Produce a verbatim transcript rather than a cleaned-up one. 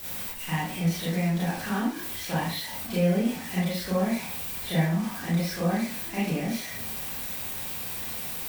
at instagram.com slash daily underscore journal underscore ideas.